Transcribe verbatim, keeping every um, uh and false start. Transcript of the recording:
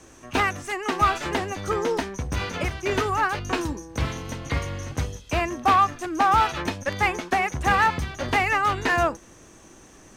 Hats and washing in the cool. If you are through in Baltimore, they think they're tough, but they don't know.